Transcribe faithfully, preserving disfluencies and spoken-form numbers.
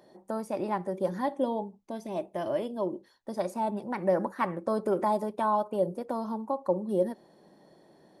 Tôi sẽ đi làm từ thiện hết luôn, tôi sẽ tới ngủ, tôi sẽ xem những mảnh đời bất hạnh của tôi, tự tay tôi cho tiền chứ tôi không có cống hiến